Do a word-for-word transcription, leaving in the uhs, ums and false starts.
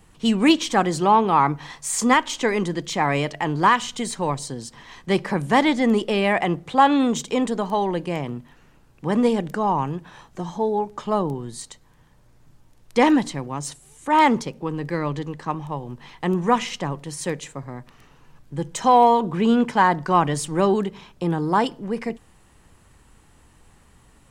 He reached out his long arm, snatched her into the chariot, and lashed his horses. They curvetted in the air and plunged into the hole again. When they had gone, the hole closed. Demeter was frantic when the girl didn't come home and rushed out to search for her. The tall, green-clad goddess rode in a light wicker